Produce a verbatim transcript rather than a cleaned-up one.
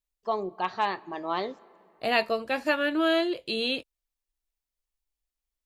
¿Con caja manual? Era con caja manual y